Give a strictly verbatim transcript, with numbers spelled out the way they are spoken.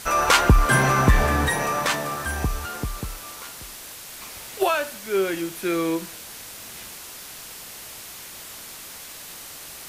What's good, YouTube?